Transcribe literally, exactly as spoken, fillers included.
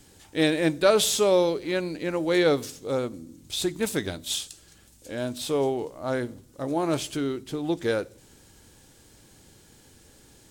and, and does so in, in a way of uh, significance. And so I, I want us to, to look at